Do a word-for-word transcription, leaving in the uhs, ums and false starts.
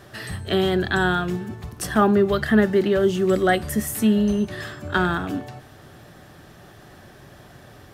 and um, tell me what kind of videos you would like to see. Um,